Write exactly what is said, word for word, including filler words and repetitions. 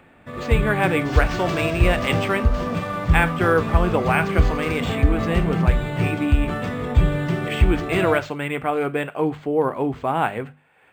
Seeing her have a WrestleMania entrance after probably the last WrestleMania she was in was like maybe, if she was in a WrestleMania, it probably would have been oh four or oh five.